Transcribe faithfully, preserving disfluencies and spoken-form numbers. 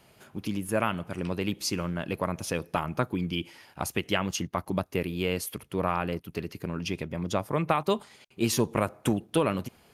utilizzeranno per le Model Y le quarantasei ottanta, quindi aspettiamoci il pacco batterie strutturale, tutte le tecnologie che abbiamo già affrontato, e soprattutto la notizia